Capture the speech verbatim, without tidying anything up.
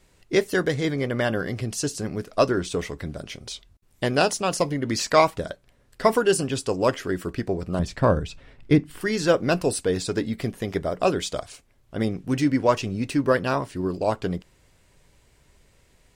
if they're behaving in a manner inconsistent with other social conventions. And that's not something to be scoffed at. Comfort isn't just a luxury for people with nice cars. It frees up mental space so that you can think about other stuff. I mean, would you be watching YouTube right now if you were locked in a